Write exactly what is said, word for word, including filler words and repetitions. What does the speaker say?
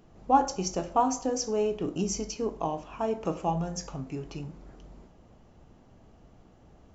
What is the fastest way to Institute of High Performance Computing?